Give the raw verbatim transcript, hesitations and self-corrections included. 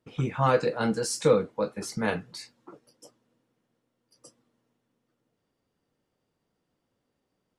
He hardly understood what this meant.